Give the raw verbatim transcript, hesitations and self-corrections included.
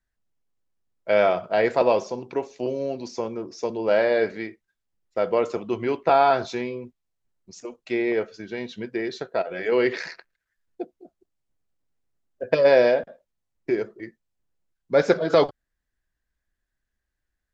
É, aí fala, ó, sono profundo, sono, sono leve, sabe? Olha, você dormiu tarde, hein? Não sei o quê. Eu falei assim, gente, me deixa, cara. Eu, hein? É, eu, hein? Mas você faz